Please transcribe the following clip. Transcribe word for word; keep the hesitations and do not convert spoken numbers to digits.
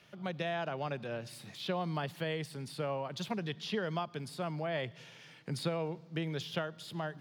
My dad, I wanted to show him my face, and so I just wanted to cheer him up in some way. And so, being the sharp, smart